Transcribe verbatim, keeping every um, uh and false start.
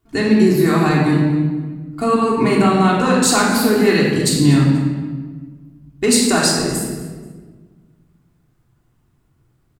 de mi geziyor her gün? Kalabalık meydanlarda şarkı söyleyerek geçiniyor. Beşiktaş'tayız.